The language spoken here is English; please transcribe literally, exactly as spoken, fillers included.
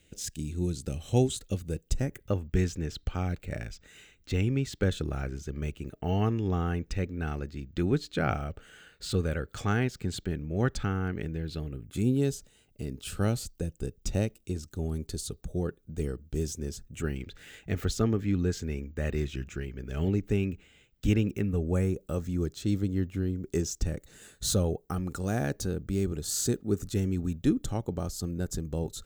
who is the host of the Tech of Business podcast. Jamie specializes in making online technology do its job so that her clients can spend more time in their zone of genius and trust that the tech is going to support their business dreams. And for some of you listening, that is your dream. And the only thing getting in the way of you achieving your dream is tech. So I'm glad to be able to sit with Jamie. We do talk about some nuts and bolts